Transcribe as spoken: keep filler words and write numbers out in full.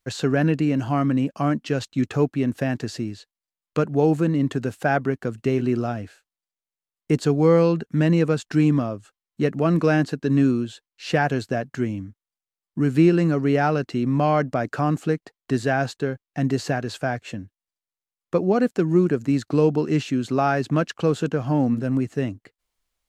where serenity and harmony aren't just utopian fantasies, but woven into the fabric of daily life. It's a world many of us dream of, yet one glance at the news shatters that dream, revealing a reality marred by conflict, disaster, and dissatisfaction. But what if the root of these global issues lies much closer to home than we think?